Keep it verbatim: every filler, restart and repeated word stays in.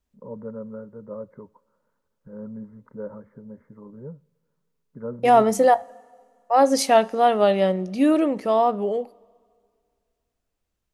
O dönemlerde daha çok e, müzikle haşır neşir oluyor. Biraz Ya bilim. mesela bazı şarkılar var yani. Diyorum ki abi o